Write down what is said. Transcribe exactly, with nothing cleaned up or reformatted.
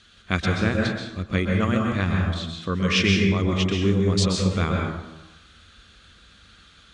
Out of that, I paid nine pounds for a machine by which to wheel myself about.